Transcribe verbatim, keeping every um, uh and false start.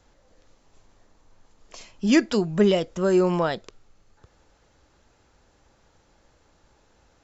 youtube блядь твою мать